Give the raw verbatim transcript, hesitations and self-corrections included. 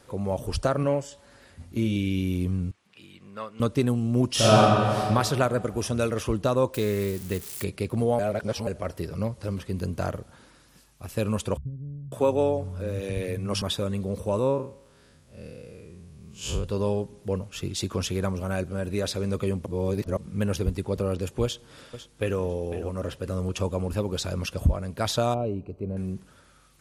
cómo ajustarnos y, y no, no tiene mucha más es la repercusión del resultado que de que, que cómo vamos a ganar el partido, ¿no? Tenemos que intentar hacer nuestro juego, eh, no se ha demasiado ningún jugador, eh, sobre todo, bueno, si, si consiguiéramos ganar el primer día sabiendo que hay un poco de, menos de veinticuatro horas después, pero, pero bueno, respetando mucho a Oca Murcia porque sabemos que juegan en casa y que tienen